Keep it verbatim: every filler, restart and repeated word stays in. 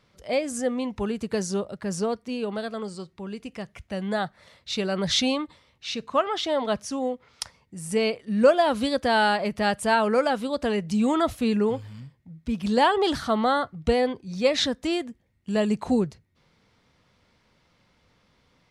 איזה מין פוליטיקה זו, כזאת היא, אומרת לנו, זאת פוליטיקה קטנה של אנשים, שכל מה שהם רצו, זה לא להעביר את, ה, את ההצעה, או לא להעביר אותה לדיון אפילו, mm-hmm. בגלל מלחמה בין יש עתיד לליכוד.